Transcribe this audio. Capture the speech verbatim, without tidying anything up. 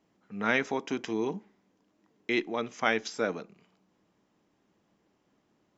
nine four two two eight one five seven